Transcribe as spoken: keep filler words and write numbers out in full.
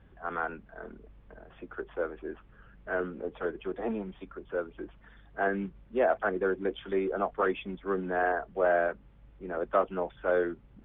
Amman um, uh, secret services, um, sorry, the Jordanian secret services. And yeah, apparently there is literally an operations room there where, you know, a dozen or so